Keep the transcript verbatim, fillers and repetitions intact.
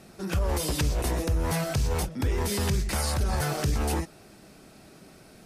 Maybe we could start again.